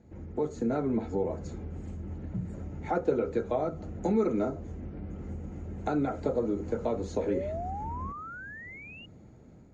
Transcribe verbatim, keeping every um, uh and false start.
واجتناب المحظورات. حتى الاعتقاد أمرنا أن نعتقد الاعتقاد الصحيح.